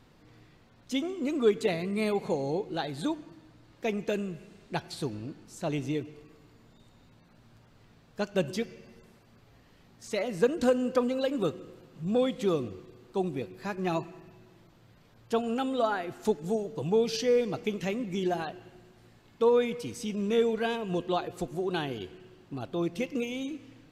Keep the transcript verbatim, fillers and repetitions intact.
Chính những người trẻ nghèo khổ lại giúp canh tân đặc sủng Salesiêng. Các tân chức sẽ dấn thân trong những lĩnh vực môi trường công việc khác nhau. Trong năm loại phục vụ của Mô-sê mà Kinh Thánh ghi lại, tôi chỉ xin nêu ra một loại phục vụ này mà tôi thiết nghĩ